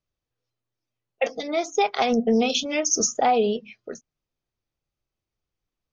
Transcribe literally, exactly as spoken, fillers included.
Pertenece a la International Society for